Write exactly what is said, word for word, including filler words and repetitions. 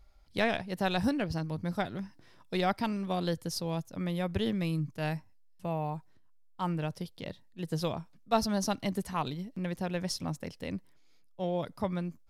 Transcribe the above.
Ja, ja, jag tävlar hundra procent mot mig själv. Och jag kan vara lite så att men jag bryr mig inte vad andra tycker. Lite så. Bara som en sån en detalj när vi tävlar i Västerlandsdeltin. Och kom en